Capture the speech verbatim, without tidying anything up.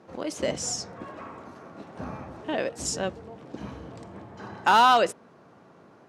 What is this? Oh, it's a... Oh, it's